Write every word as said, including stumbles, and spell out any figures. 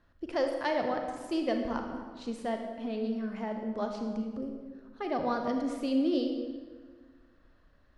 "Because I don't want to see them, Papa," she said, hanging her head and blushing deeply. "I don't want them to see me."